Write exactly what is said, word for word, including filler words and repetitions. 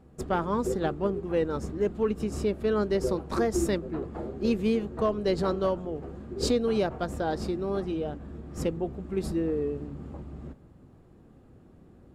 transparence et la bonne gouvernance. Les politiciens finlandais sont très simples. Ils vivent comme des gens normaux. Chez nous, il n'y a pas ça. Chez nous, c'est beaucoup plus de...